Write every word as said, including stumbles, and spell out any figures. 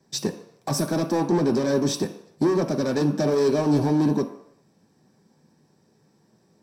して、朝から遠くまでドライブして、夕方からレンタル映画をにほん見ること。